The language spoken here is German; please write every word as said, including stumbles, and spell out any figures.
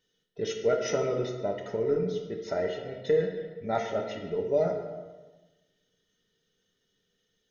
Der Sportjournalist Bud Collins bezeichnete Navratilova